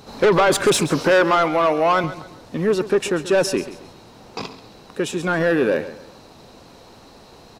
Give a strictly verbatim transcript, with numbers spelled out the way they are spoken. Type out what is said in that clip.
Hey everybody, it's Chris from Prepare Mind one oh one, and here's a picture of Jessie, because she's not here today.